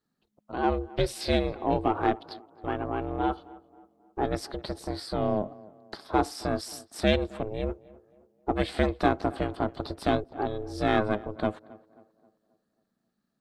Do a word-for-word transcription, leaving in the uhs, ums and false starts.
Ein bisschen overhyped, meiner Meinung nach. Weil es gibt jetzt nicht so krasse Szenen von ihm. Aber ich finde, der hat auf jeden Fall Potenzial, ein sehr, sehr guter